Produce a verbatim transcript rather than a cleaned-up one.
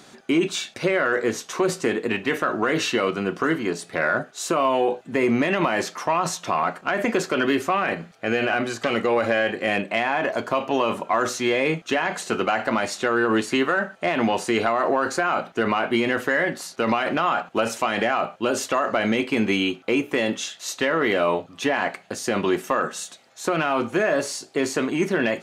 Each pair is twisted at a different ratio than the previous pair, so they minimize crosstalk. I think it's going to be fine. And then I'm just going to go ahead and add a couple of R C A jacks to the back of my stereo receiver, and we'll see how it works out. There might be interference, there might not. Let's find out. Let's start by making the eighth inch stereo jack assembly first. So now this is some Ethernet